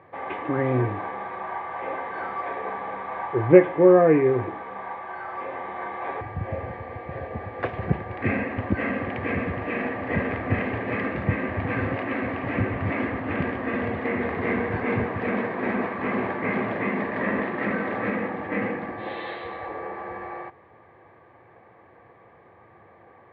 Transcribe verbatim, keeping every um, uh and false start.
Green. Vic, where are you?